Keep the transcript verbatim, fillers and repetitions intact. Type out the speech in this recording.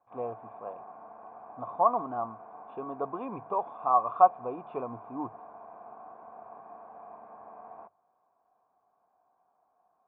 לארץ ישראל. נכון אמנם שמדברים מתוך הערכה צבאית של המציאות,